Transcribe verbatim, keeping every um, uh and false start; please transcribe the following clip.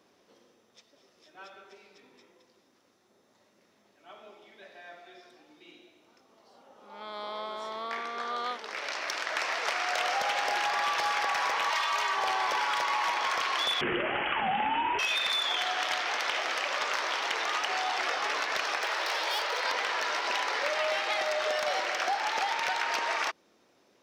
And I believe in you. And I want you to have this from me. Aww.